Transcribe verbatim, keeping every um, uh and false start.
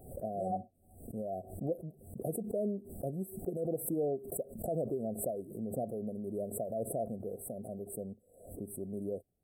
Um, yeah. What, has it been, have you been able to feel, talking about being on site, and there's not very many media on site, I was talking to Sam Hendrickson, who's the media